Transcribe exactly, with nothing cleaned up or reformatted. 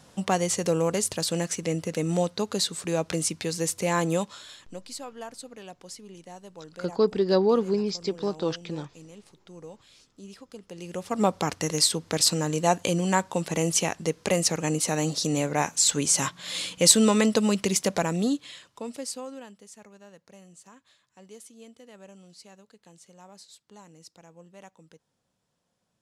padece dolores tras un accidente de moto que sufrió a principios de este año, no quiso hablar sobre la posibilidad de volver Какой приговор вынести Платошкина? En el futuro y dijo que el peligro forma parte de su personalidad en una conferencia de prensa organizada en Ginebra, Suiza. Es un momento muy triste para mí, confesó durante esa rueda de prensa al día siguiente de haber anunciado que cancelaba sus planes para volver a competir.